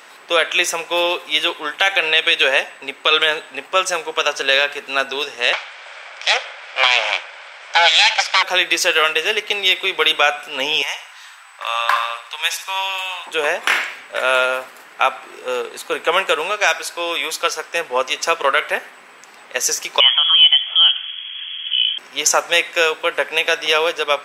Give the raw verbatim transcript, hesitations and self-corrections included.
तो एटलीस्ट हमको ये जो उल्टा करने पे जो है निप्पल में निप्पल से हमको पता चलेगा कितना दूध है नहीं है। तो ये इसका खाली डिसएडवांटेज है, लेकिन ये कोई बड़ी बात नहीं है। तो मैं इसको जो है आप इसको रिकमेंड करूँगा कि आप इसको यूज़ कर सकते हैं। बहुत ही अच्छा प्रोडक्ट है। एस एस की ये साथ में एक ऊपर ढकने का दिया हुआ है, जब आप